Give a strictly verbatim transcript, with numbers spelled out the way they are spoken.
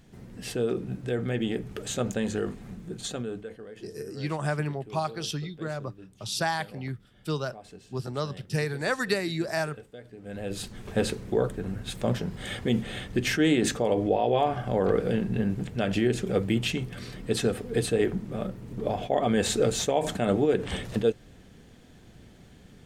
So there may be some things that are, some of the decorations. You don't have any more pockets, so you grab a, a sack and you fill that with another potato, and every day you add a... effective and has, has worked and has functioned. I mean, the tree is called a wawa, or in, in Nigeria it's a beachy. It's a, it's a, uh, a hard, I mean, it's a soft kind of wood. It does